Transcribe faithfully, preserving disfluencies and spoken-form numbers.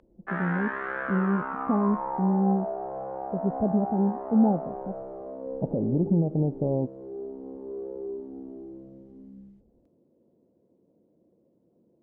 są jakby podmiotem umowy, tak? Okej, okay, wróćmy natomiast do